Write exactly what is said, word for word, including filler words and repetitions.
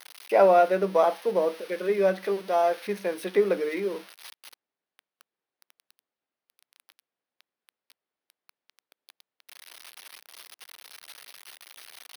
क्या बात है, तो बात को बहुत पकड़ रही हो आजकल, काफी सेंसिटिव लग रही हो।